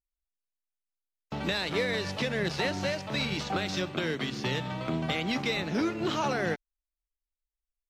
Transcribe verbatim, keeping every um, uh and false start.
Now here is Kenner's S S B Smash Up Derby set, and you can hoot and holler.